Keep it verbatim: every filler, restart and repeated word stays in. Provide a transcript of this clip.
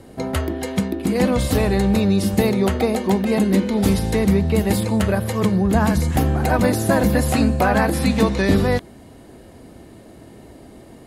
Quiero ser el ministerio que gobierne tu misterio y que descubra fórmulas para besarte sin parar si yo te veo.